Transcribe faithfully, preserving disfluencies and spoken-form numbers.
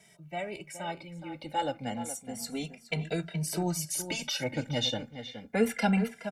Very exciting new developments this week in open source speech recognition, both coming